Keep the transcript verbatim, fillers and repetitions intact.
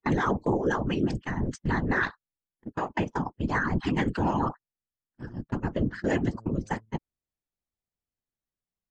แต่เราโกเราไม่เหมือนกันกันนะก็ไปต่อไม่ได้ถ้างั้นก็ก็มาเป็นเพื่อนเป็นคนรู้จักกัน